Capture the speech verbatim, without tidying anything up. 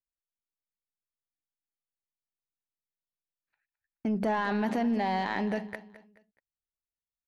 انت عامة عندك